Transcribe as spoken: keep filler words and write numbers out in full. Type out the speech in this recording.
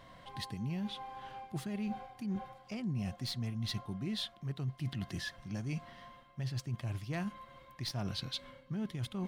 της ταινίας, που φέρει την έννοια της σημερινής εκπομπής με τον τίτλο της, δηλαδή μέσα στην καρδιά της θάλασσας, με ό,τι αυτό